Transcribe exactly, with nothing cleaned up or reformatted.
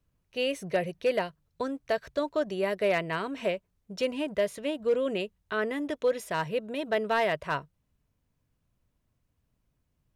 केसगढ़ किला उन तख़्तों को दिया गया नाम है जिन्हें दसवें गुरु ने आनंदपुर साहिब में बनवाया था।